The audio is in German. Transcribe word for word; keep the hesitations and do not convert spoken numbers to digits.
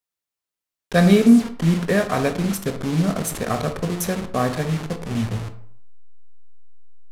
Daneben blieb er allerdings der Bühne als Theaterproduzent weiterhin verbunden.